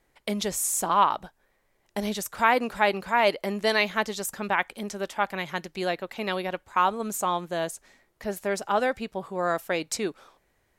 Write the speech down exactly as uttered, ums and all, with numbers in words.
and just sob. And I just cried and cried and cried. And then I had to just come back into the truck and I had to be like, okay, now we got to problem solve this because there's other people who are afraid too.